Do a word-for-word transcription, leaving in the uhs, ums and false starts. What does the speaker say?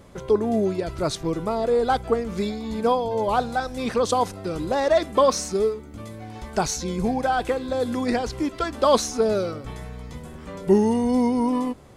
lui a trasformare l'acqua in vino alla Microsoft, l'era il boss. T'assicura che è lui che ha scritto il DOS. Buh.